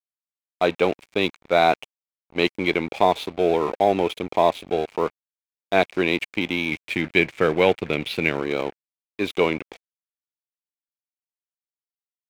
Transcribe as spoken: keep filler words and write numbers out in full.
I don't think that making it impossible or almost impossible for Acura and H P D to bid farewell to them scenario is going to